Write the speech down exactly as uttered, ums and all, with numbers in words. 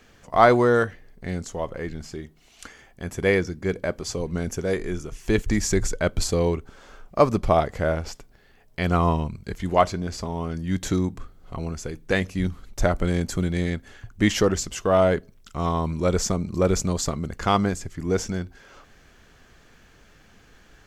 Eyewear and Suave Agency. And today is a good episode, man. Today is the fifty-sixth episode of the podcast. And um, if you're watching this on YouTube, I want to say thank you, tapping in, tuning in. Be sure to subscribe. Um, let us some, let us know something in the comments if you're listening.